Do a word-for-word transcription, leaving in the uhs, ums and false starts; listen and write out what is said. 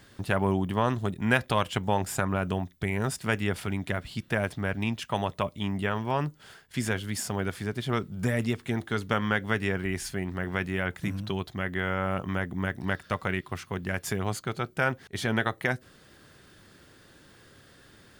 úgy van, hogy ne tarts a bankszámládon pénzt, vegyél fel inkább hitelt, mert nincs kamata, ingyen van, fizess vissza majd a fizetésről, de egyébként közben meg vegyél részvényt, meg vegyél kriptót, mm. meg, meg, meg, meg takarékoskodjál célhoz kötötten, és ennek a kett